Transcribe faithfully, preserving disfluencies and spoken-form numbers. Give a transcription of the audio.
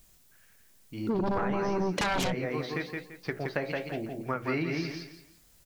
e tudo mais. E aí você, você consegue, tipo, uma vez